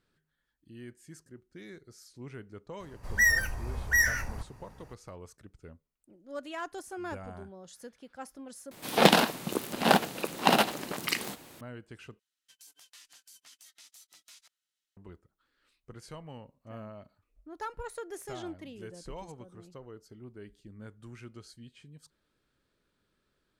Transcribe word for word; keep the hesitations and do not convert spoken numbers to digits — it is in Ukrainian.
І ці скрипти служать для того, як коли customer support писали скрипти. От я то саме да. подумала, що це такий customer support. Навіть якщо робити. При цьому... А... Ну там просто decision tree. Для цього використовуються люди, які не дуже досвідчені в